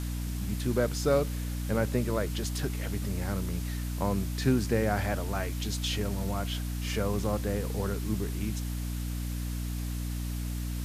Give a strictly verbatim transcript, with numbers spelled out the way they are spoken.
YouTube episode, and I think it like just took everything out of me. On Tuesday, I had to like just chill and watch shows all day, order Uber Eats.